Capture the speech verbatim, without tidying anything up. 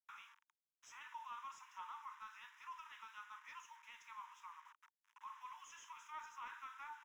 शहर को बार बार समझाना पड़ता है, फिर उधर निकल जाता, फिर उसको खींच के वापस लाना पड़ता, और पुलिस इसको इस तरह से जाहिर करता है